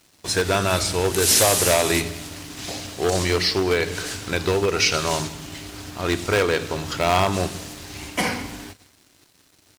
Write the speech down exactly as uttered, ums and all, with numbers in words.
se danas ovdje sabrali u ovom još uvijek nedovršenom, ali prelepom hramu,